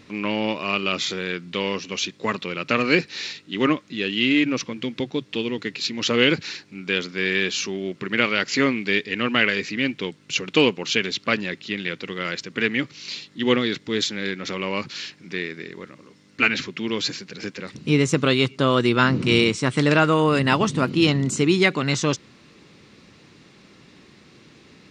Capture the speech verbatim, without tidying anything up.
torno a las eh, dos, dos y cuarto de la tarde. Y bueno, y allí nos contó un poco todo lo que quisimos saber, desde su primera reacción de enorme agradecimiento, sobre todo por ser España quien le otorga este premio. Y bueno, y después eh, nos hablaba de, de bueno, planes futuros, etcétera, etcétera. Y de ese proyecto de Iván que se ha celebrado en agosto aquí en Sevilla con esos